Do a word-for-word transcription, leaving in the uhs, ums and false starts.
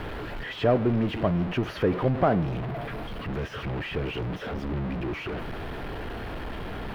Chciałbym mieć paniczu w swej kompanii, westchnął sierżant z głębi duszy.